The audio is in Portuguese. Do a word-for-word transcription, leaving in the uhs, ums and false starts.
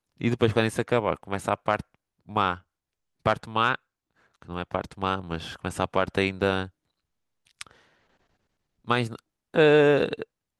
E depois, quando isso acabar, começa a parte má. Parte má, que não é parte má, mas começa a parte ainda mais. eh,